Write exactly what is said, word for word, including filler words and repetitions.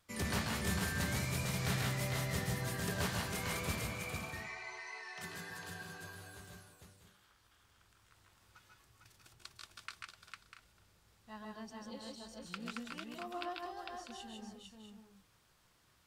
Während das ich, das ich, das ich, das ich, das ich,